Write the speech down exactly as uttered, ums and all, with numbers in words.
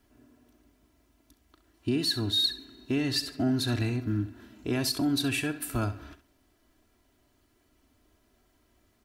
Jesus, er ist unser Leben, er ist unser Schöpfer.